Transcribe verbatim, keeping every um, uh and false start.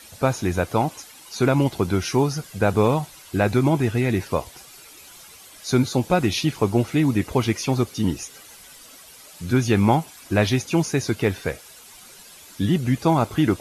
passent les attentes, cela montre deux choses. D'abord, la demande est réelle et forte. Ce ne sont pas des chiffres gonflés ou des projections optimistes. Deuxièmement, la gestion sait ce qu'elle fait. Libre du Temps a pris le